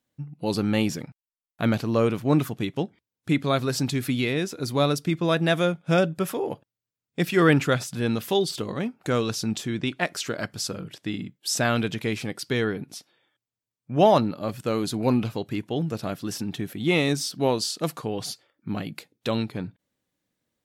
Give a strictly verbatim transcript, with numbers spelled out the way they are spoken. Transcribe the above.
was amazing. I met a load of wonderful people, people I've listened to for years, as well as people I'd never heard before. If you're interested in the full story, go listen to the extra episode, the Sound Education Experience. One of those wonderful people that I've listened to for years was, of course, Mike Duncan.